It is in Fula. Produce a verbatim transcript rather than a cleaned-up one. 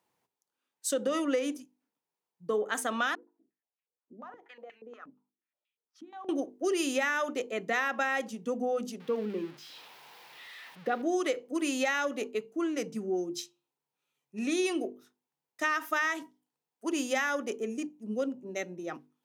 so dow leydi, dow asaman, walla e nder ndiyam. Cewngu ɓuri yaawde e daabaaji dogooji dow leydi. Gaɓuure ɓuri yaawde e kulle diwooji. Liingu, kaafaahi ɓuri yaawde e liɗɗi ngonɗi nder ndiyam.